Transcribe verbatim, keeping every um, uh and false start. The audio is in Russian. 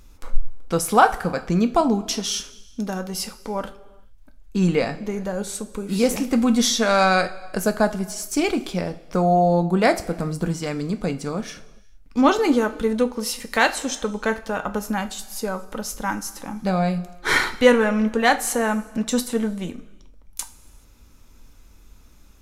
то сладкого ты не получишь. Да, до сих пор. Или доедаю супы все. Если ты будешь э, закатывать истерики, то гулять потом с друзьями не пойдешь. Можно я приведу классификацию, чтобы как-то обозначить себя в пространстве? Давай. Первая манипуляция на чувстве любви.